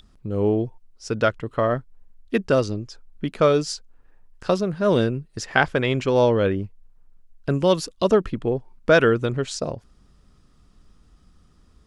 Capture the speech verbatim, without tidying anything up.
No, said Doctor Carr, it doesn't, because Cousin Helen is half an angel already, and loves other people better than herself.